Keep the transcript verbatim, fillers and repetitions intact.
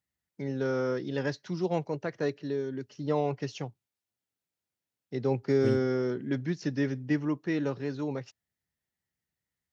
Il, heu, il reste toujours en contact avec le le client en question et donc Oui. heu, le but, c'est de développer leur réseau au maxi